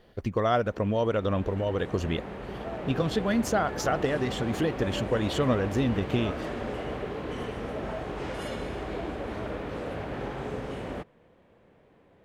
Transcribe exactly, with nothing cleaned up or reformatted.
particolare da promuovere o da non promuovere e così via. Di conseguenza sta a te adesso riflettere su quali sono le aziende che